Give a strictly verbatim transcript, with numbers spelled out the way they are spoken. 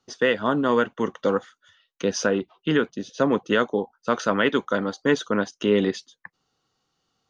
S V Hannover Burgdorf, kes sai hiljuti samuti jagu Saksamaa edukaimast meeskonnast Kielist.